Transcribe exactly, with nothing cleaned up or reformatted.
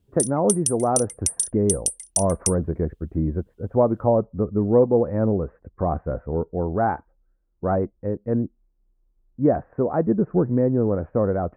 Technology's allowed us to scale our forensic expertise. That's, that's why we call it the, the robo-analyst process, or, or RAP, right? And, and yes, so I did this work manually when I started out